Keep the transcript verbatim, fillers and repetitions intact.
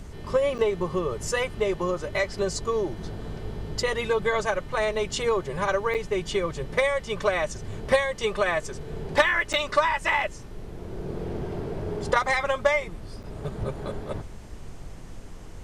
Clean neighborhoods, safe neighborhoods, and excellent schools. Tell these little girls how to plan their children, how to raise their children. Parenting classes, parenting classes, parenting classes! Stop having them babies.